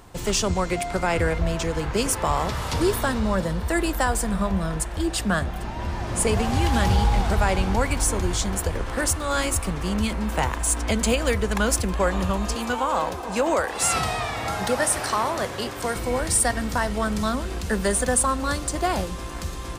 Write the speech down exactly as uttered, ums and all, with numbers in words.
Official mortgage provider of Major League Baseball, we fund more than thirty thousand home loans each month, saving you money and providing mortgage solutions that are personalized, convenient, and fast, and tailored to the most important home team of all, yours. Give us a call at eight four four, seven five one, LOAN or visit us online today.